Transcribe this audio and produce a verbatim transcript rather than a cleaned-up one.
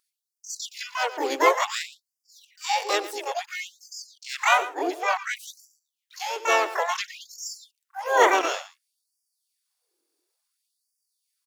এবাৰ পঢ়িবৰ বাবে এ এম চি কমিটি এবাৰ বহি যোৱা কেইবাৰ সলনি কোনো অহা নাই।